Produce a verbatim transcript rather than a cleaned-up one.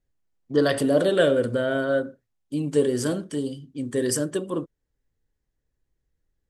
De la Aquelarre, la verdad, interesante, interesante